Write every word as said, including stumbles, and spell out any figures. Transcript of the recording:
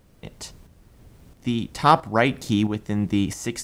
it. The top right key within the six